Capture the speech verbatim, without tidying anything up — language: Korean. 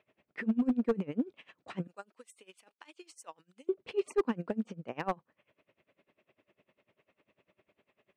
금문교는 관광 코스에서 빠질 수 없는 필수 관광지인데요.